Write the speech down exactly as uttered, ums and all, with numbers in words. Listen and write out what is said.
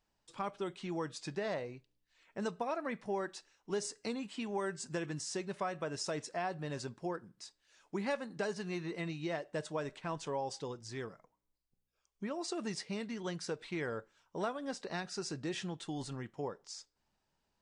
popular keywords today, and the bottom report lists any keywords that have been signified by the site's admin as important. We haven't designated any yet, that's why the counts are all still at zero. We also have these handy links up here, allowing us to access additional tools and reports.